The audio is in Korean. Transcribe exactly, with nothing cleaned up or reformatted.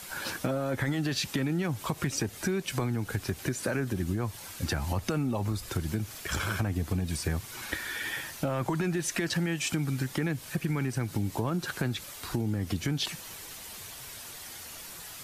어, 강현재 씨께는요 커피 세트, 주방용 칼 세트, 쌀을 드리고요. 자, 어떤 러브 스토리든 편하게 보내주세요. 어, 골든디스크에 참여해주시는 분들께는 해피머니 상품권, 착한 식품의 기준